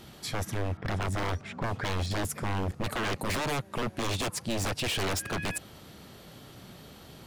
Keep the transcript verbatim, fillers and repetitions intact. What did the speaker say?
Siostry prowadzą szkółkę jeździecką Mikołaj Kożura, klub jeździecki Zacisze Jastkowiec.